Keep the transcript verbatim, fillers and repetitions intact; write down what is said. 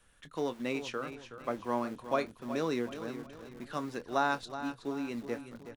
of nature, by growing quite familiar to him, becomes at last equally indifferent.